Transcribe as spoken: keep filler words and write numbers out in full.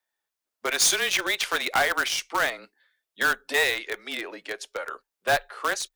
But as soon as you reach for the Irish Spring, your day immediately gets better. That crisp,